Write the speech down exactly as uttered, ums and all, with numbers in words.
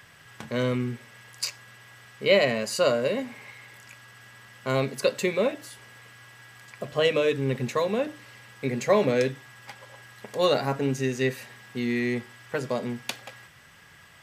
Um, yeah, so um, it's got two modes, a play mode and a control mode. In control mode, all that happens is if you press a button,